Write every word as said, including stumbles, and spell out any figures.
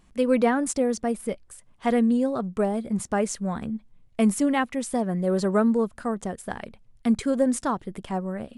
They were downstairs by six, had a meal of bread and spiced wine, and soon after seven there was a rumble of carts outside, and two of them stopped at the cabaret.